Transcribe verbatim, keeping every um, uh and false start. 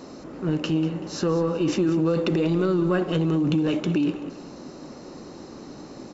Okay, so if you were to be animal, what animal would you like to be?